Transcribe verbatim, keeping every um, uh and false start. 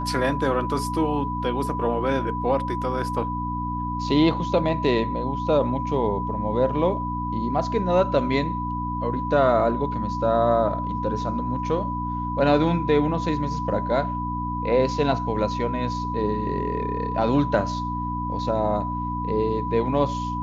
Excelente, bro. Entonces tú te gusta promover el deporte y todo esto. Sí, justamente me gusta mucho promoverlo y más que nada también ahorita algo que me está interesando mucho, bueno, de un, de unos seis meses para acá, es en las poblaciones eh, adultas, o sea, eh, de unos